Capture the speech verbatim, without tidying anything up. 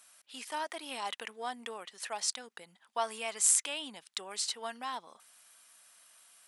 He thought that he had but one door to thrust open, while he had a skein of doors to unravel.